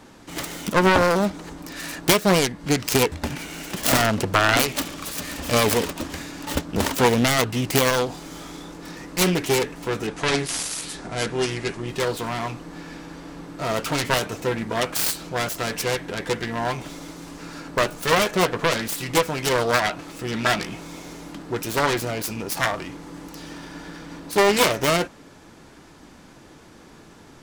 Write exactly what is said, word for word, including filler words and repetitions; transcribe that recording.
Overall, definitely a good kit um, to buy, as it, for the amount of detail in the kit, for the price, I believe it retails around uh, twenty-five to thirty bucks. Last I checked, I could be wrong, but for that type of price, you definitely get a lot for your money, which is always nice in this hobby. So yeah, that